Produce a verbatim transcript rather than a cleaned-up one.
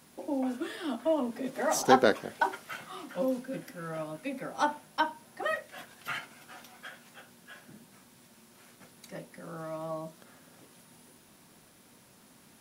Oh, oh, good girl. Stay up, back there. Up. Oh, good girl. Good girl. Up, up. Come on. Good girl.